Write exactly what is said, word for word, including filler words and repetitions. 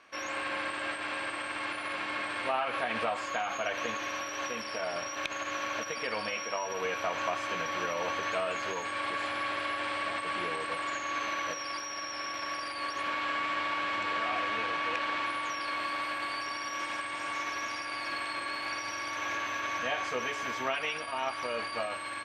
A lot of times I'll stop, but I think think uh, I think it'll make it all the way without busting a drill. If it does, we'll just have to deal with it. But we're out a little bit. Yeah, so this is running off of uh,